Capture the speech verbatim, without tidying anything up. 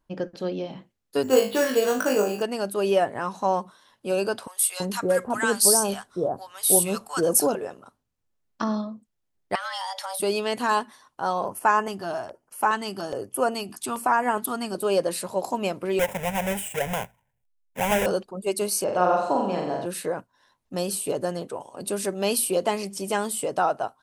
那个作业。对对，就是理论课有一个那个作业，然后有一个同学同他不是不学他不是不让写让写我们我们学过的学过的策略吗？啊。同学因为他呃发那个发那个做那个就发让做那个作业的时候，后面不是有很多还没学嘛，然后有的同学就写到了后面的就是没学的那种，就是没学但是即将学到的。